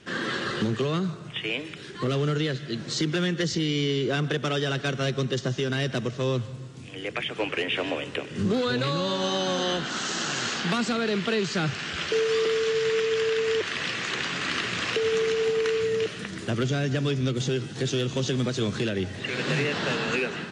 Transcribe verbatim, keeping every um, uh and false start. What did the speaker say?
¿Moncloa? Sí. Hola, buenos días. Simplemente si han preparado ya la carta de contestación a ETA, por favor. Le paso con prensa un momento. Bueno, bueno. Vas a ver en prensa. La próxima vez llamo diciendo que soy, que soy el José que me pase con Hillary. Secretaría de Estado, dígame.